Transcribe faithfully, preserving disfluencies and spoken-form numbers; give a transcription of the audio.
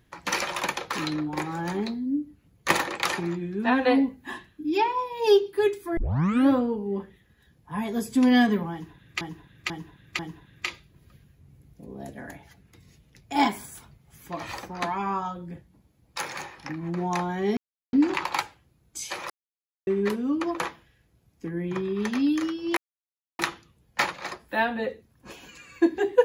One, two. Found it. Yay! Good for you. All right, let's do another one. One, one, one. Letter F for frog. One, two, three. Found it.